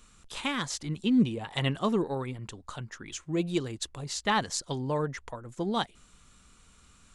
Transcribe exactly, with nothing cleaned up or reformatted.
Caste in India and in other Oriental countries regulates by status a large part of the life.